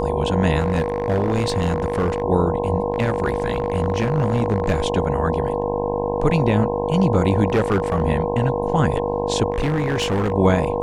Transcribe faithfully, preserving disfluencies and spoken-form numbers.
was a man that always had the first word in everything and generally the best of an argument, putting down anybody who differed from him in a quiet, superior sort of way.